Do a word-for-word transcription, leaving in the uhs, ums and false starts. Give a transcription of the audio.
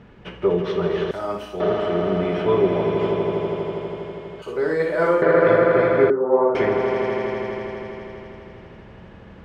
Build nice consoles, even these little ones. So there you have it. Thank you for watching.